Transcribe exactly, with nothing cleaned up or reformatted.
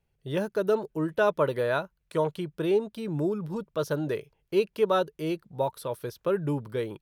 यह कदम उल्टा पड़ गया क्योंकि प्रेम की मूलभूत पसंदें एक के बाद एक बॉक्स ऑफ़िस पर डूब गईं।